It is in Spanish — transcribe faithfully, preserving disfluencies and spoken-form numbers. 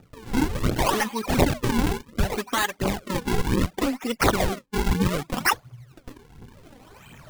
La justicia penal, por su parte, la prescripción.